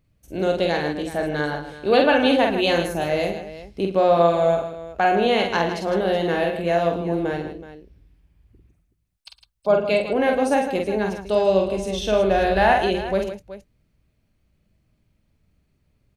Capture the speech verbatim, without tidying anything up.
no te garantizan nada. Igual para mí es la crianza, ¿eh? Tipo, para mí al chabón lo deben haber criado muy mal. Porque una cosa es que tengas todo, qué sé yo, bla, bla, bla, y después